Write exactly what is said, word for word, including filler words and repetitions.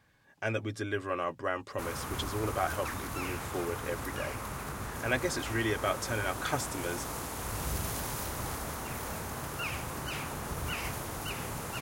and that we deliver on our brand promise, which is all about helping people move forward every day. And I guess it's really about turning our customers